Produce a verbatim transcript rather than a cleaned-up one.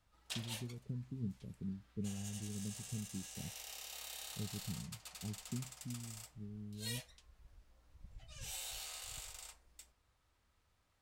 He will give a kung fu and stuff, and he's been around doing a bunch of kung fu stuff over time. I think he's like